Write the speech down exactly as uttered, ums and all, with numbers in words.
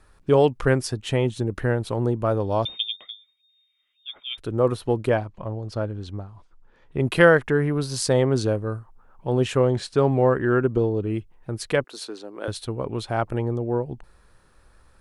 The old prince had changed in appearance only by the loss of a noticeable gap on one side of his mouth. In character, he was the same as ever, only showing still more irritability and skepticism as to what was happening in the world.